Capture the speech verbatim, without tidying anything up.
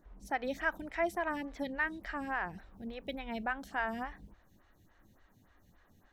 สวัสดีค่ะคนไข้สรานเชิญนั่งค่ะวันนี้เป็นยังไงบ้างคะ